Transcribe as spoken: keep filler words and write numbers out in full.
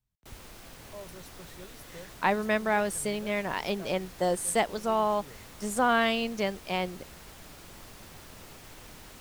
I remember I was sitting there and, I, and and the set was all designed and and